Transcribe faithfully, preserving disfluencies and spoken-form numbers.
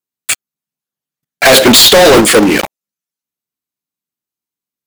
has been stolen from you.